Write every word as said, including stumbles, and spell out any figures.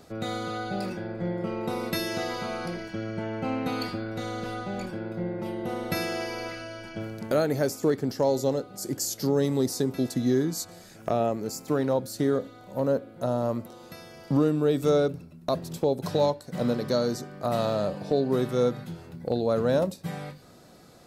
It only has three controls on it. It's extremely simple to use. Um, there's three knobs here on it. Um, room reverb up to twelve o'clock, and then it goes uh, hall reverb all the way around.